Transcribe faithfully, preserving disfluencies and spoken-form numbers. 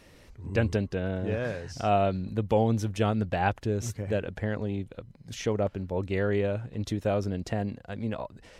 Dun dun dun. Yes. Um, the bones of John the Baptist okay. that apparently showed up in Bulgaria in two thousand ten. I mean,